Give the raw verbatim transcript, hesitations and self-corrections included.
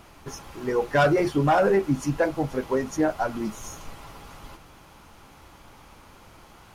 Leocadia y su madre visitan con frecuencia a Luis.